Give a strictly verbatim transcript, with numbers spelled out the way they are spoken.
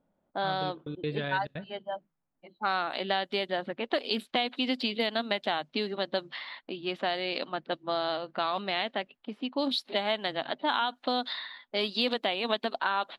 हाँ बिल्कुल ले जाया इलाज जाए। दिया जा सके, हाँ इलाज दिया जा सके। तो इस टाइप की जो चीजें है ना, मैं चाहती हूँ कि मतलब ये सारे मतलब गांव में आए, ताकि किसी को शहर न जा। अच्छा आप अ, ये बताइए, मतलब आप